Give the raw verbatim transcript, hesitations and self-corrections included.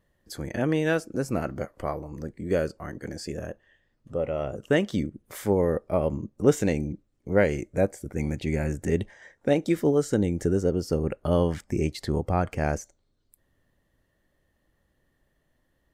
between. I mean, that's that's not a problem. Like, you guys aren't gonna see that. But uh, thank you for um listening. Right, that's the thing that you guys did. Thank you for listening to this episode of the H two O podcast.